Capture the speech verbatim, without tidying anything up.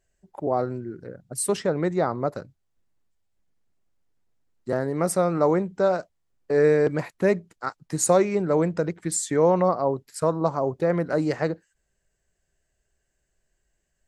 وعلى ال- السوشيال ميديا عامة. يعني مثلا لو انت آه، محتاج ع- تصين، لو انت ليك في الصيانة او تصلح او تعمل اي حاجة.